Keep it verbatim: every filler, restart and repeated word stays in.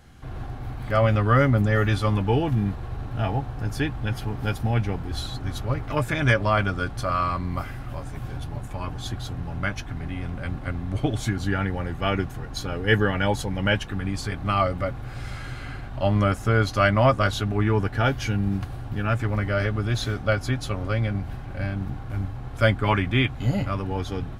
go in the room and there it is on the board, and oh well, that's it. That's what that's my job this this week. I found out later that um, I think there's what five or six of them on match committee, and, and, and Wolsey was the only one who voted for it. So everyone else on the match committee said no. But on the Thursday night they said, well, you're the coach, and you know if you want to go ahead with this, that's it, sort of thing. And and and thank God he did. Yeah. Otherwise I'd